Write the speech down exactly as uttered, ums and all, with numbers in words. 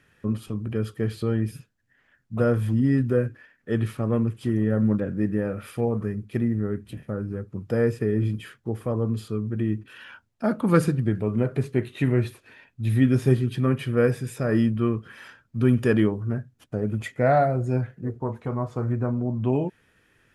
falando sobre as questões da vida, ele falando que a mulher dele era foda, incrível, e que fazia acontece, aí a gente ficou falando sobre a conversa de bêbado, né? Perspectivas de vida se a gente não tivesse saído do interior, né? Saído de casa, e o quanto que a nossa vida mudou